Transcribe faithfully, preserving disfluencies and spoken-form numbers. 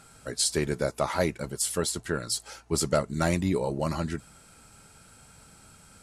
right, stated that the height of its first appearance was about ninety or one hundred